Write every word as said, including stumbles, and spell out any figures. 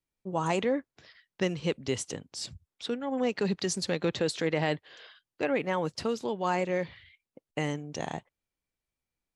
wider than hip distance. So normally when I go hip distance, when I go toes straight ahead, I've got it right now with toes a little wider and uh,